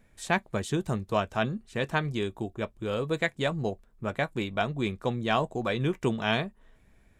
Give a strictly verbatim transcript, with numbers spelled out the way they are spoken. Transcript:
Sắc và sứ thần tòa thánh sẽ tham dự cuộc gặp gỡ với các giám mục và các vị bản quyền công giáo của bảy nước Trung Á.